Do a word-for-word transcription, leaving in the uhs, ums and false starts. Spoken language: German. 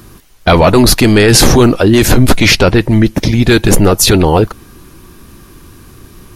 Erwartungsgemäß fuhren alle fünf gestatteten Mitglieder des National